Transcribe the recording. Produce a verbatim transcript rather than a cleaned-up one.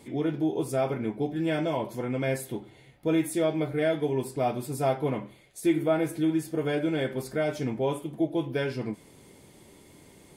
uredbu o zabrani okupljanja na otvorenom mestu. Policija odmah reagovala u skladu sa zakonom. Svih dvanaest ljudi sprovedeno je po skraćenom postupku kod dežurnog